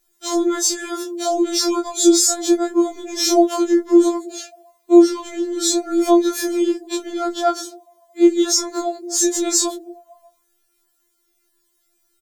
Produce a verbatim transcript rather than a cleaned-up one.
Dans le ciel, dans les joies, dans ce cinquième album du journal du Boulot. Aujourd'hui, nous sommes le vingt-deux février deux mille vingt-quatre. Il y a cinq ans, c'était la sorte.